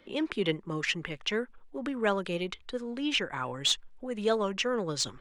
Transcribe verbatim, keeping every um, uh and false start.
Impudent motion picture will be relegated to the leisure hours with yellow journalism.